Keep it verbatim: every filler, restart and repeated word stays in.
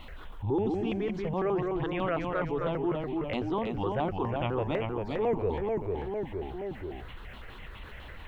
হো চি মিন চহৰৰ স্থানীয় ৰাস্তাৰ বজাৰবোৰ এজন বজাৰ কৰ্তাৰ বাবে স্বৰ্গ।